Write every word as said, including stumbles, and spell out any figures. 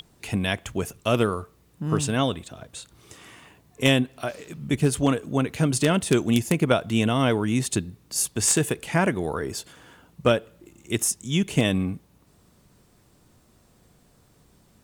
connect with other mm. personality types. And I, because when it, when it comes down to it, when you think about D and I, we're used to specific categories, but it's you can